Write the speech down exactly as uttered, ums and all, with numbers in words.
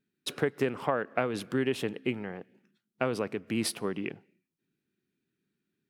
was pricked in heart. I was brutish and ignorant. I was like a beast toward you.